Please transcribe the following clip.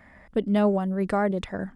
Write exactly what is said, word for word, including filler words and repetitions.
but no one regarded her.